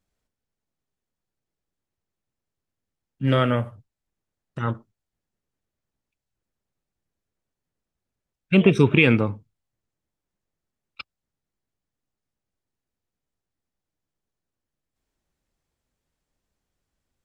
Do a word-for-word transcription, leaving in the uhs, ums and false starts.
No, no. Ah, gente sufriendo.